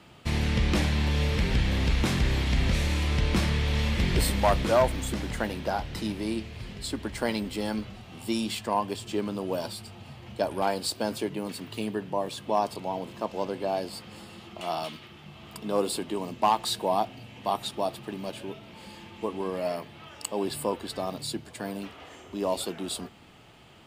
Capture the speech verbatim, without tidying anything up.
This is Mark Bell from Super Training dot T V. Super Training Gym, the strongest gym in the West. Got Ryan Spencer doing some cambered bar squats along with a couple other guys. Um, notice they're doing a box squat. Box squat's pretty much what we're uh, always focused on at Super Training. We also do some